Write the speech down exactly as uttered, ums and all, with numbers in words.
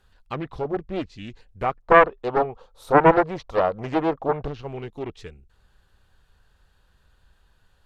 আমি খবর পেয়েছি ডাক্তার এবং সনোলজিস্টরা নিজেদের কোণঠাসা মনে করছেন।